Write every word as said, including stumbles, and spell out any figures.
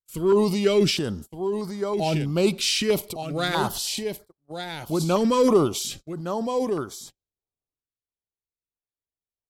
through the ocean, through the ocean, on makeshift on rafts, makeshift rafts, with no motors, with no motors.